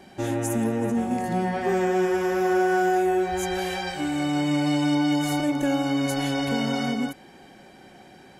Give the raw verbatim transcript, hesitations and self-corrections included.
Still weekly wines, and the flame goes.